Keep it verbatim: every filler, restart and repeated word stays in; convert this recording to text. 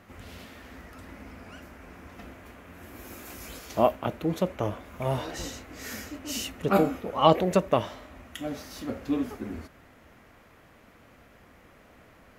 아, 아, 똥 쌌다. 아, 씨. 씨, 그래, 똥, 똥, 아, 똥 쌌다. 아, 씨발, 더러웠어.